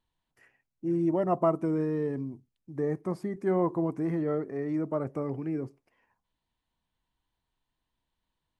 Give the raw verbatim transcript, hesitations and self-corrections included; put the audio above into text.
Y bueno, aparte de, de estos sitios, como te dije, yo he ido para Estados Unidos.